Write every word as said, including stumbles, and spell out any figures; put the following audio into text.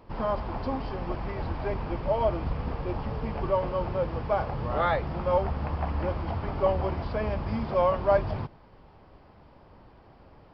Constitution with these executive orders that you people don't know nothing about. Right. You know, just to speak on what he's saying, these are unrighteous